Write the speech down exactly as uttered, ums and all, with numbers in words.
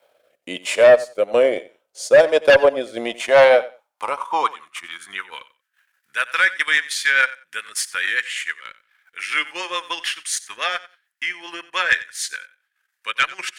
И часто мы, сами того не замечая, проходим через него, дотрагиваемся до настоящего, живого волшебства и улыбаемся, потому что